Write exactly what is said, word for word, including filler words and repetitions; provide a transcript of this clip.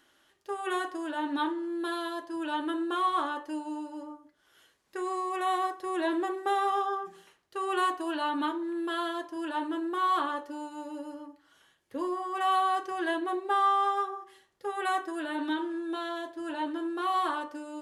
Tula tula mamma, tula mamma tu. Tula tula mamma, tula tula mamma, tula mamma tu. Tula tula mamma, tula tula mamma, tula mamma tu.